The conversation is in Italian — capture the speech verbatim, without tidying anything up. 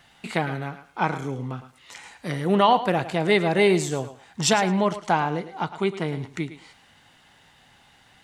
a Roma. Eh, un'opera che aveva reso già immortale a quei tempi